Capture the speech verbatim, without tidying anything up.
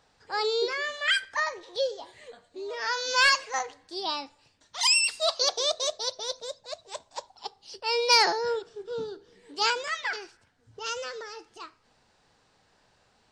No me coquillas. No me coquillas. No. Ya no más. Ya no más. Ya.